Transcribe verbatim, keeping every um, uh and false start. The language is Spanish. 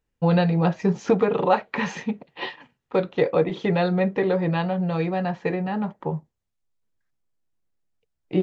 una animación súper rasca, sí, porque originalmente los enanos no iban a ser enanos, po.